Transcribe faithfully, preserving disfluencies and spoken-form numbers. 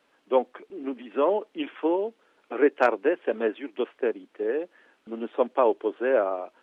Donc nous disons il faut retarder ces mesures d'austérité. Nous ne sommes pas opposés à